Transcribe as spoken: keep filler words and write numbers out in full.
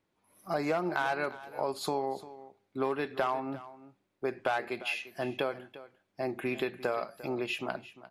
A young Arab, also loaded down with baggage, entered and greeted the Englishman.